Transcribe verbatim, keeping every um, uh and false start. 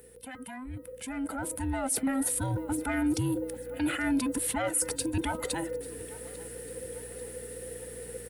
Captain drank off the last mouthful of brandy and handed the flask to the doctor.